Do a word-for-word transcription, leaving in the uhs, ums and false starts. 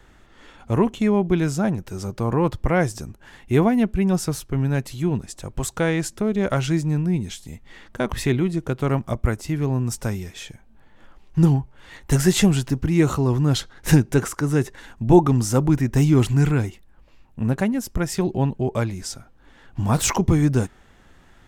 Руки его были заняты, зато рот празден, и Ваня принялся вспоминать юность, опуская историю о жизни нынешней, как все люди, которым опротивило настоящее. «Ну, так зачем же ты приехала в наш, так сказать, богом забытый таежный рай?» Наконец спросил он у Алисы. «Матушку повидать?»